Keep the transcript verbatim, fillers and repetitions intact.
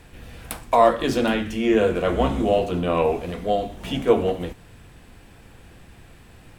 are is an idea that I want you all to know, and it won't, Pico won't make